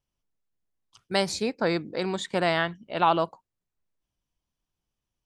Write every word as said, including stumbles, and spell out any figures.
ماشي، طيب ايه المشكلة يعني؟ ايه العلاقة؟